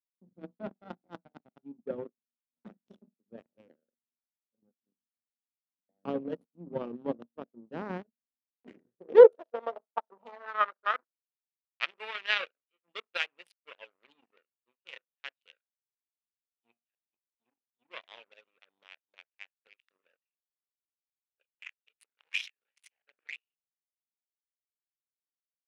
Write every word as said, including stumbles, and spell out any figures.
You don't touch the hair. Unless you want to motherfucking die. You took the motherfucking hair out of her. I'm going out. It looks like this for a reason. You can't touch it. You, you, you are already on my, my castration list. But that is motionless.